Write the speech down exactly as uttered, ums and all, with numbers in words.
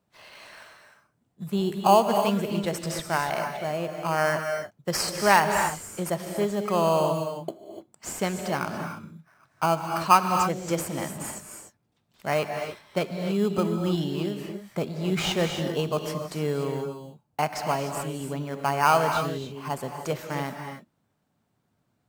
The, all the things that you just described, right, are the stress is a physical symptom of cognitive dissonance, right? That you believe that you should be able to do X, Y, Z when your biology has a different